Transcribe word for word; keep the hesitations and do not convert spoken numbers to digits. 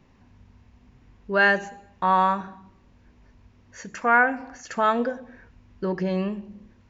with a strong, strong looking